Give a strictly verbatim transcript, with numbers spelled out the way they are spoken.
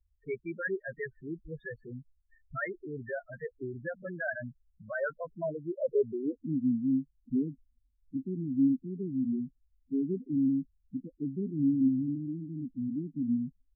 ਖੇਤੀਬਾੜੀ ਅਤੇ food processing, high ਊਰਜਾ ਅਤੇ ਊਰਜਾ ਭੰਡਾਰਨ, ਬਾਇਓਟੈਕਨੋਲੋਜੀ ਅਤੇ ਦੋ ਇੰਜੀਨੀਅਰਿੰਗ, ਕੋਵਿਡ ਉੱਨੀ ਅਤੇ ਉੱਭਰ ਰਹੀਆਂ ਮਹਾਂਮਾਰੀਆਂ ਦੇ ਮੁਕਾਬਲੇ ਕਰਨਾ